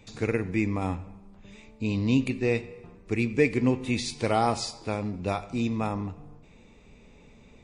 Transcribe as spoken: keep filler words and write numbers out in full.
skrbima i nigde pribegnuti strastan da imam.